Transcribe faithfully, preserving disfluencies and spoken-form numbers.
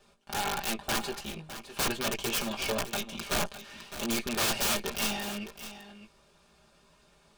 uh, and quantity for this medication will show up by default, and you can go ahead and, and